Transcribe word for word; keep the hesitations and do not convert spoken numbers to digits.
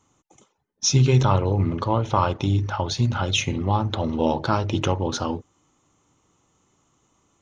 司機大佬唔該快啲，頭先喺荃灣同和街跌左部手